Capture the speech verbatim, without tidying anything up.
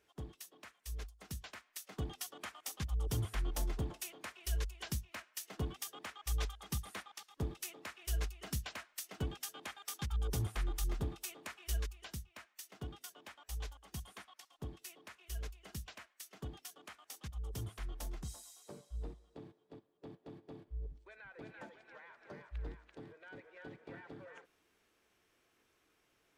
We're not against rappers. We're not against rappers.